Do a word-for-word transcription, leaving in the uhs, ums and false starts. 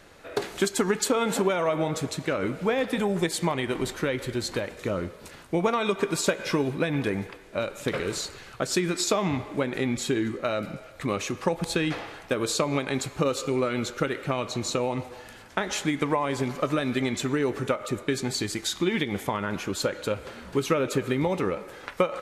Just to return to where I wanted to go, where did all this money that was created as debt go? Well, when I look at the sectoral lending uh, figures, I see that some went into um, commercial property, there were some went into personal loans, credit cards and so on. Actually, the rise in, of lending into real productive businesses, excluding the financial sector, was relatively moderate. But